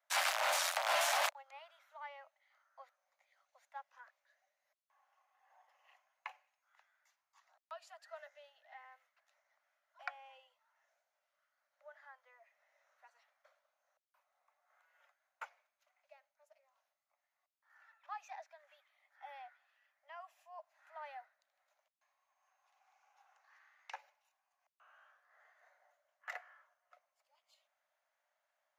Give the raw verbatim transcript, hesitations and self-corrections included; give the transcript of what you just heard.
When they fly out of, of that pack. Guys, that's going to be um, a one-hander. Press it. Again, press it again. My set is going to be uh, no foot fly out.